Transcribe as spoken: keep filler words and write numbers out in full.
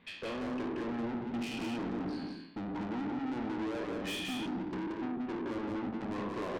Estão totalmente extremos, incluindo uma mulher vestida de uma forma.